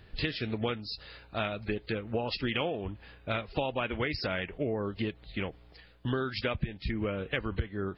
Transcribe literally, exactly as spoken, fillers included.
the ones uh, that uh, Wall Street own, uh, fall by the wayside or get, you know, merged up into uh, ever bigger